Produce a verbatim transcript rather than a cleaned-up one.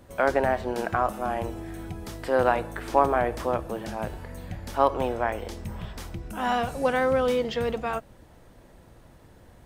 Organizing an outline to like form my report would like, help me write it. Uh, what I really enjoyed about